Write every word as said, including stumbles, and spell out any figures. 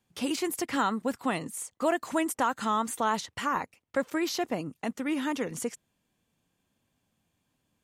Occasions to come with Quince. Go to quince.com slash pack for free shipping and three sixty.